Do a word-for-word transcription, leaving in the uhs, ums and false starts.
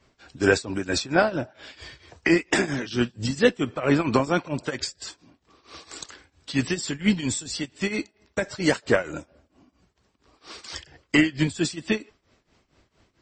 de l'Assemblée nationale. Et je disais que, par exemple, dans un contexte qui était celui d'une société patriarcale et d'une société